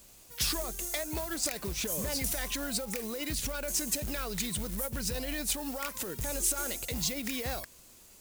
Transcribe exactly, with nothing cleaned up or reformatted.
Truck and motorcycle shows. Manufacturers of the latest products and technologies with representatives from Rockford, Panasonic, and J V L.